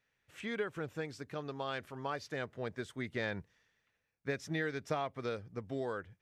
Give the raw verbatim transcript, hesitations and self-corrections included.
A few different things that come to mind from my standpoint this weekend that's near the top of the, the board.